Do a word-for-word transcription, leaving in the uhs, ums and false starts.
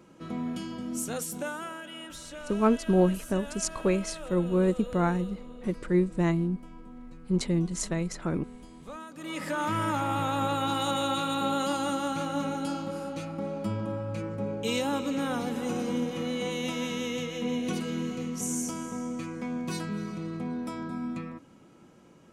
So once more he felt his quest for a worthy bride had proved vain, and turned his face home.